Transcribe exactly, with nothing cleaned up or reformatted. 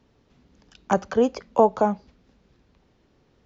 открыть окко